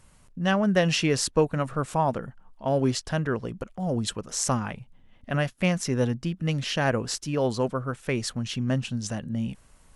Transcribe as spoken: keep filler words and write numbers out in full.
Now and then she has spoken of her father, always tenderly, but always with a sigh, and I fancy that a deepening shadow steals over her face when she mentions that name.